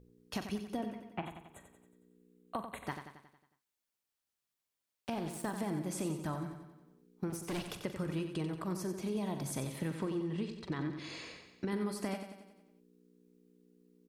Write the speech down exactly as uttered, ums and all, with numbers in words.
Kapitel ett. Okta. Elsa vände sig inte om. Hon sträckte på ryggen och koncentrerade sig för att få in rytmen, men måste...